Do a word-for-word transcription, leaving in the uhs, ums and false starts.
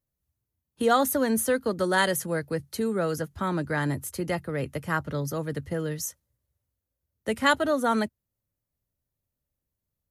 He also encircled the latticework with two rows of pomegranates to decorate the capitals over the pillars. The capitals on the